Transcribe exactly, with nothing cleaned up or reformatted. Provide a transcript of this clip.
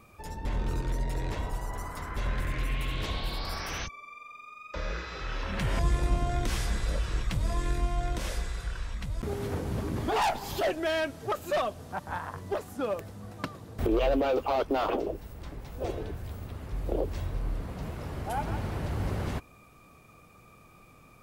Oh shit, man! What's up? What's up? We got him by the park now. Huh?